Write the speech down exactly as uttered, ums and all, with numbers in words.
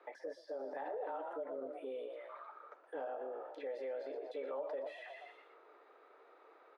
So that output will be um, your zero G voltage.